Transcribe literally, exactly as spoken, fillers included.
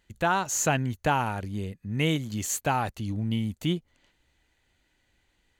autorità sanitarie negli Stati Uniti